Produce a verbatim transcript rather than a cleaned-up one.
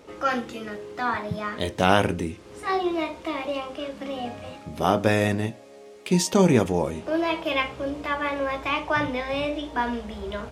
Continuatoria. È tardi. Salutatoriam anche breve. Va bene. Che storia vuoi? Una che raccontavano a te quando eri bambino.